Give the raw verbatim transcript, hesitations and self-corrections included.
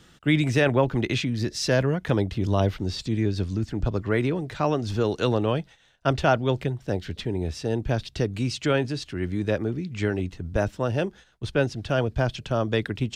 Greetings and welcome to Issues Etc., coming to you live from the studios of Lutheran Public Radio in Collinsville, Illinois. I'm Todd Wilkin. Thanks for tuning us in. Pastor Ted Giese joins us to review that movie, Journey to Bethlehem. We'll spend some time with Pastor Tom Baker teaching